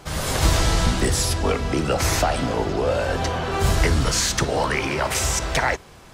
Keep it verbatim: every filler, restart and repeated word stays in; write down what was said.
This will be the final word in the story of Sky.